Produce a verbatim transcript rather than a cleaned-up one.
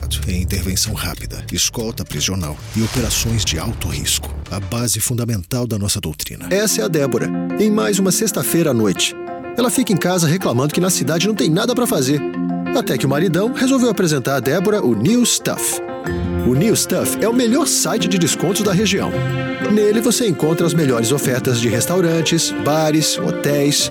em intervenção rápida, escolta prisional e operações de alto risco. A base fundamental da nossa doutrina. Essa é a Débora, em mais uma sexta-feira à noite. Ela fica em casa reclamando que na cidade não tem nada para fazer. Até que o maridão resolveu apresentar a Débora o New Stuff. O New Stuff é o melhor site de descontos da região. Nele você encontra as melhores ofertas de restaurantes, bares, hotéis,